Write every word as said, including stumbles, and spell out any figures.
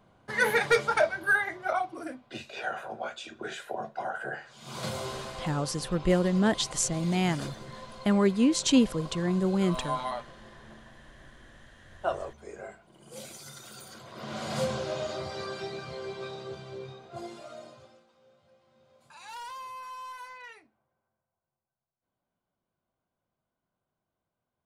Is that the Green Goblin? Be careful what you wish for, Parker. Houses were built in much the same manner, and were used chiefly during the winter. Uh, hello, Peter.